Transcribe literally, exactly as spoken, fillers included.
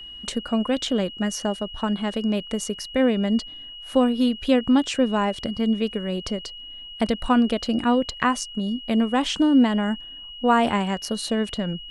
to congratulate myself upon having made this experiment, for he appeared much revived and invigorated, and upon getting out asked me, in a rational manner, why I had so served him.